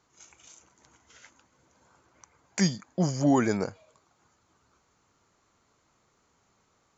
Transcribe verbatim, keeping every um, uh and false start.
ты уволена